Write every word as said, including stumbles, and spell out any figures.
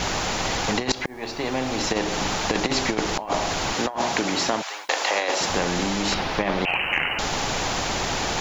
In this previous statement, we said the dispute ought not to be something that tears the Lee's family